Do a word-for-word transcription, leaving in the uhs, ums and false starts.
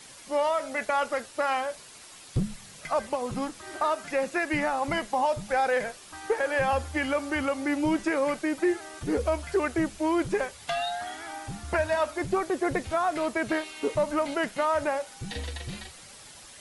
कौन मिटा सकता है? अब्बा हुजूर, आप जैसे भी हैं हमें बहुत प्यारे हैं। पहले आपकी लंबी लंबी मूंछें होती थी, अब छोटी पूंछ है। पहले आपके छोटे छोटे कान होते थे, अब लंबे कान है।